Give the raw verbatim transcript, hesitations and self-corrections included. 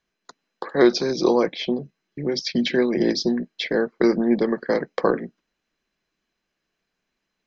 Prior to his election, he was Teacher Liaison Chair for the New Democratic Party.